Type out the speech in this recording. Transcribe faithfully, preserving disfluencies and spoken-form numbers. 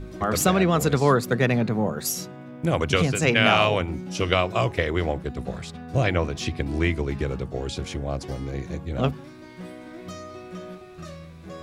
If somebody wants boys. a divorce, they're getting a divorce. No, but Joe said no, no, and she'll go, okay, we won't get divorced. Well, I know that she can legally get a divorce if she wants one. They, you know.